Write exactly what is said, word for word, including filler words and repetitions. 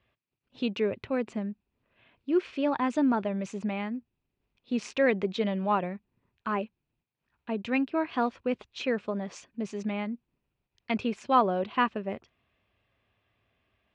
He drew it towards him. "You feel as a mother, Missus Mann." He stirred the gin and water. I, I drink your health with cheerfulness, Missus Mann." And he swallowed half of it.